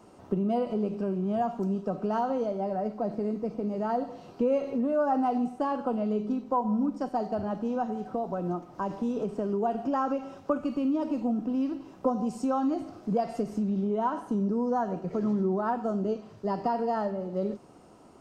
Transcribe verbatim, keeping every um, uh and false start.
primer electrolinero Junito Clave, y ahí agradezco al gerente general que luego de analizar con el equipo muchas alternativas dijo, bueno, aquí es el lugar clave porque tenía que cumplir condiciones de accesibilidad, sin duda, de que fuera un lugar donde la carga de, del